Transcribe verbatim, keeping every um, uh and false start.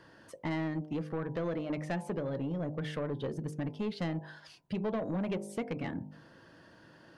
and the affordability and accessibility, like with shortages of this medication, people don't want to get sick again.